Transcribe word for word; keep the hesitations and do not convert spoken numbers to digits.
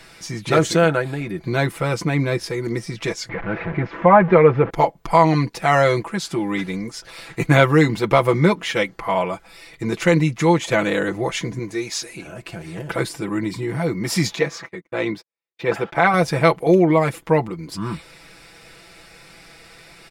Missus Jessica. No surname needed. No first name, no second, Missus Jessica. Okay. Gives five dollars a pop palm, tarot and crystal readings in her rooms above a milkshake parlour in the trendy Georgetown area of Washington, D C. Okay, yeah. Close to the Rooney's new home. Missus Jessica claims she has the power to help all life problems. Mm.